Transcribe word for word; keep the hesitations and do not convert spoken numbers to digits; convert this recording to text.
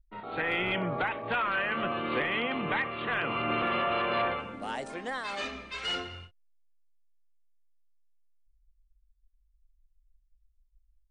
Same bat time, same bat channel. Bye for now.